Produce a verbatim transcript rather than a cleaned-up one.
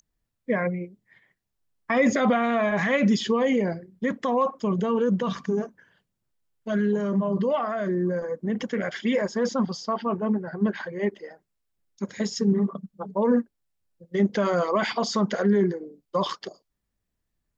يعني عايز ابقى هادي شويه، ليه التوتر ده وليه الضغط ده؟ فالموضوع ال- ان انت تبقى فري اساسا في السفر ده من اهم الحاجات يعني. انت تحس ان انت حر، ان انت رايح اصلا تقلل الضغط،